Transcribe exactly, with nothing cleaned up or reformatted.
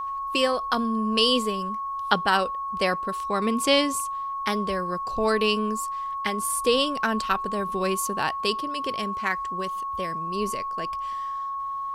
feel amazing about their performances and their recordings and staying on top of their voice so that they can make an impact with their music. Like,